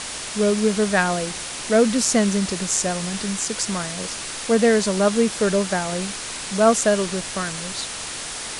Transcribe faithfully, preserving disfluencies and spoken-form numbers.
Road River Valley. Road descends into the settlement in six miles, where there is a lovely fertile valley, well settled with farmers.